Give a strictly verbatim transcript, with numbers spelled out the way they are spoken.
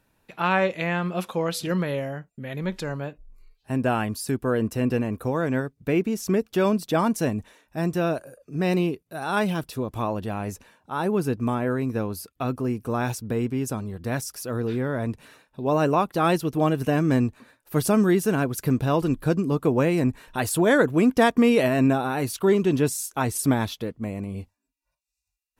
I am, of course, your mayor, Manny McDermott. And I'm Superintendent and Coroner, Baby Smith Jones Johnson. And, uh, Manny, I have to apologize. I was admiring those ugly glass babies on your desks earlier, and, well, I locked eyes with one of them, and for some reason I was compelled and couldn't look away, and I swear it winked at me, and I screamed and just, I smashed it, Manny.